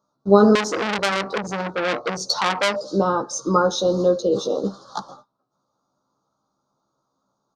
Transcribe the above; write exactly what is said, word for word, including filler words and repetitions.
One most involved example is topic maps Martian notation.